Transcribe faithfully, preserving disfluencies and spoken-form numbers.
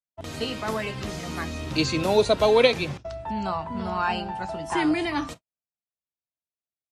Sí, Power X es lo máximo. ¿Y si no usa Power X? No, no hay resultados. Sí, miren.